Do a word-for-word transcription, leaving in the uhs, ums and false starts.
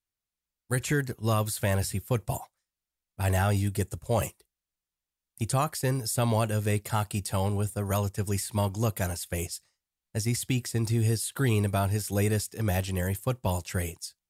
Richard loves fantasy football. By now you get the point. He talks in somewhat of a cocky tone with a relatively smug look on his face as he speaks into his screen about his latest imaginary football trades.